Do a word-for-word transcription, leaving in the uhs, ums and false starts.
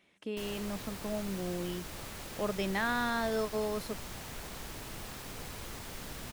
que no son como muy ordenados o